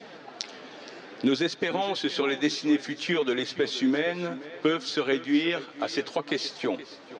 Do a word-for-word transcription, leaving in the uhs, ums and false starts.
Nos espérances sur les destinées futures de l'espèce humaine peuvent se réduire à ces trois questions.